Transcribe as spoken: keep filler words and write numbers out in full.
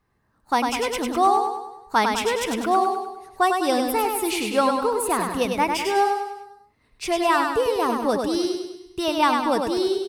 还车成功，还车成功，欢迎再次使用共享电单车。车辆电量过低，电量过低，